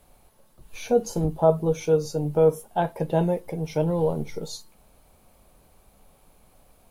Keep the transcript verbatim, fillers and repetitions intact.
Schudson publishes in both academic and general interest.